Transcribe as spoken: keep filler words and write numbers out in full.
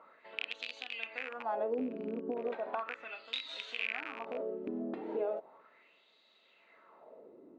സീസണിലൊക്കെ ഇത് നനവും ഈർപ്പവും കെട്ടാത്ത സ്ഥലത്തും വെച്ചിരുന്നാൽ നമുക്ക് അത്യാവശ്യം